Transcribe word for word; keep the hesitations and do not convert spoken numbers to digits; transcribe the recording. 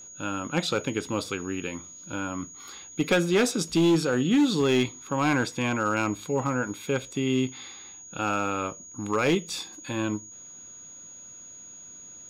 Um, actually, I think it's mostly reading. Um, because the S S Ds are usually, from what I understand, are around four hundred fifty uh, write and